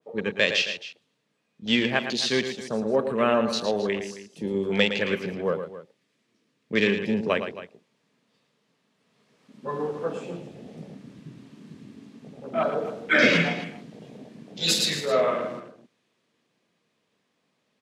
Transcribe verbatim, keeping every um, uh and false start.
with a patch. You have to search for some workarounds always to make everything work. We didn't like it. One more question? Uh, just to uh,